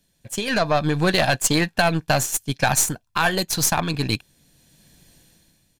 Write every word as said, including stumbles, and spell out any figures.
erzählt, aber mir wurde erzählt dann, dass die Klassen alle zusammengelegt